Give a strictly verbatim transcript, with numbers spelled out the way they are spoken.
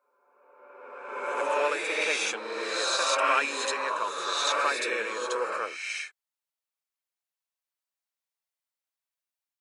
Qualification. Assessed by using a confidence criterion to approach.